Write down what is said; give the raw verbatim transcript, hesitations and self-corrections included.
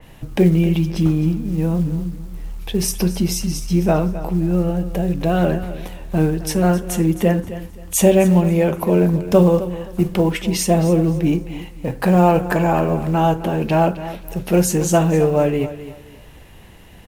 plný lidí, jo, přes sto tisíc diváků, jo, a tak dále. A celá, celý ten ceremoniál kolem toho, vypouští se holuby, král, královna a tak dále, to prostě zahajovali.